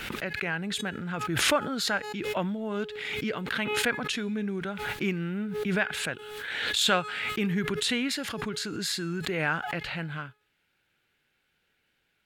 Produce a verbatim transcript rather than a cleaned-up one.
at gerningsmanden har befundet sig i området i omkring femogtyve minutter inden i hvert fald. Så en hypotese fra politiets side, det er, at han har